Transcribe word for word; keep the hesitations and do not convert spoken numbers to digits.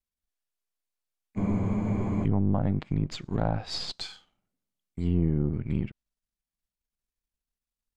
Your mind needs rest. You need